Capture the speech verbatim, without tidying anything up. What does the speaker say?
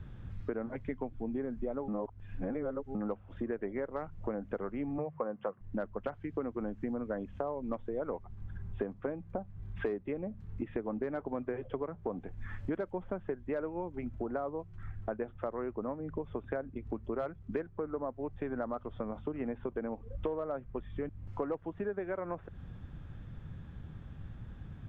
Pero no hay que confundir el diálogo, no, el diálogo con los fusiles de guerra, con el terrorismo, con el narcotráfico, no con el crimen organizado, no se dialoga. Se enfrenta, se detiene y se condena como el derecho corresponde. Y otra cosa es el diálogo vinculado al desarrollo económico, social y cultural del pueblo mapuche y de la macrozona sur, y en eso tenemos toda la disposición. Con los fusiles de guerra no se